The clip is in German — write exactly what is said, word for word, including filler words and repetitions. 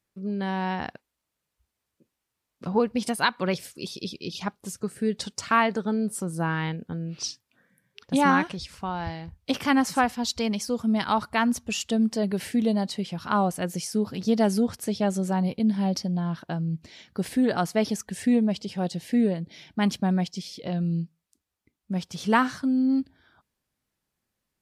eine, holt mich das ab oder ich ich ich, ich habe das Gefühl, total drin zu sein und das ja, mag ich voll. Ich kann das voll verstehen. Ich suche mir auch ganz bestimmte Gefühle natürlich auch aus. Also ich suche, jeder sucht sich ja so seine Inhalte nach ähm, Gefühl aus. Welches Gefühl möchte ich heute fühlen? Manchmal möchte ich ähm, möchte ich lachen